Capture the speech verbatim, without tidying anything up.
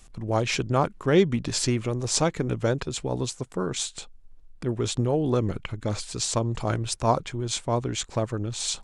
But why should not Grey be deceived on the second event as well as the first? There was no limit, Augustus sometimes thought, to his father's cleverness.